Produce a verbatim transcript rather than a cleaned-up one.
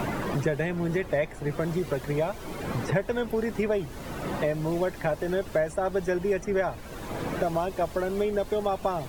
जॾहिं मुंहिंजे tax refund जी प्रक्रिया झटि में पूरी थी वई ऐं मूं वटि खाते में पैसा बि जल्दी अची विया त मां कपिड़नि में ई न पियो मापां।